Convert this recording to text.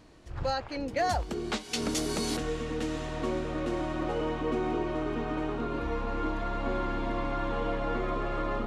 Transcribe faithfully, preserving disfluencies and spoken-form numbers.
fucking go.